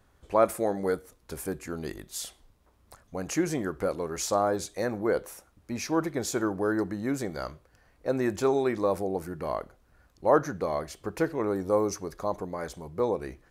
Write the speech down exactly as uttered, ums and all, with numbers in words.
Platform width to fit your needs. When choosing your pet loader size and width, be sure to consider where you'll be using them and the agility level of your dog. Larger dogs, particularly those with compromised mobility,